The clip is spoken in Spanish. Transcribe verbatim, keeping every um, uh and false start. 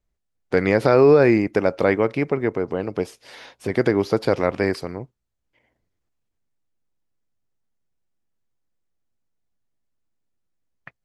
Tenía esa duda y te la traigo aquí porque, pues bueno, pues sé que te gusta charlar de eso, ¿no?